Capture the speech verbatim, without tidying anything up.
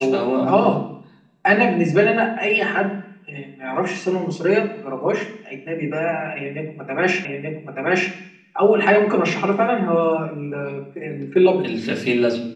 هو اه انا بالنسبه لي، انا اي حد آه، ما يعرفش السينما المصريه ما جربهاش، اجنبي بقى ايا يكن ما تابعش ايا يكن ما تابعش. اول حاجه ممكن ارشحها له فعلا هو ال- الفيل الابيض. الفيل الازرق.